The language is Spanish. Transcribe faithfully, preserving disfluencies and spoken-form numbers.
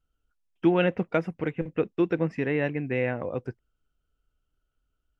Tú en estos casos, por ejemplo, ¿tú te consideras alguien de au- autoestima?